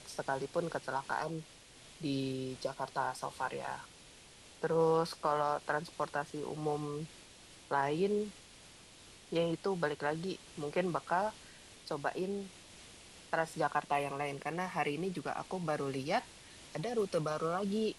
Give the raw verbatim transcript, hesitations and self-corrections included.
sekalipun kecelakaan di Jakarta so far ya. Terus kalau transportasi umum lain, yaitu balik lagi mungkin bakal cobain Transjakarta yang lain, karena hari ini juga aku baru lihat ada rute baru lagi